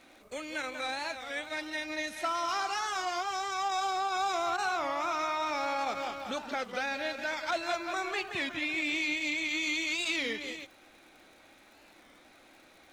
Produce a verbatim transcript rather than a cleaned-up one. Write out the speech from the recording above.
उन वक्त वञन सारा दुख दर्द अलम मिटदी